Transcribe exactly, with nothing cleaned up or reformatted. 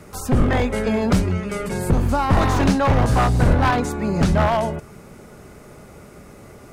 to make ends meet, survive. What you know about the lights being off?